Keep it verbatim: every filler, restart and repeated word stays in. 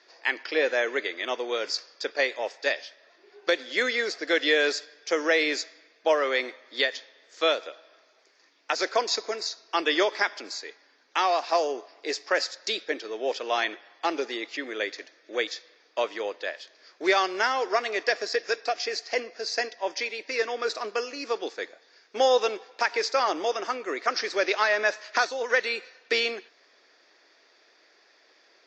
and clear their rigging, in other words, to pay off debt. But you used the good years to raise borrowing yet further. As a consequence, under your captaincy, our hull is pressed deep into the waterline under the accumulated weight of your debt. We are now running a deficit that touches ten percent of G D P, an almost unbelievable figure. More than Pakistan, more than Hungary, countries where the I M F has already been